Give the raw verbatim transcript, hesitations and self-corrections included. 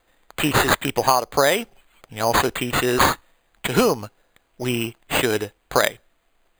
teaches people how to pray. He also teaches to whom we should pray.